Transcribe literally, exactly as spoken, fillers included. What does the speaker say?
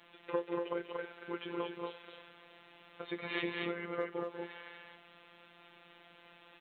purple twilight, which is, as you can see, very, very purple.